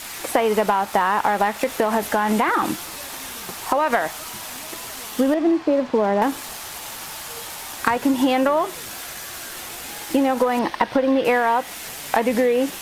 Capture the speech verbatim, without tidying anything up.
excited about that. Our electric bill has gone down. However, we live in the state of Florida. I can handle, you know, going, putting the air up a degree